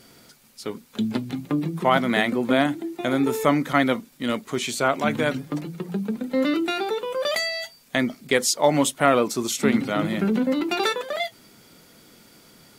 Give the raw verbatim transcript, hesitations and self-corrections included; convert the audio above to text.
So quite an angle there, and then the thumb kind of, you know, pushes out like that and gets almost parallel to the string down here.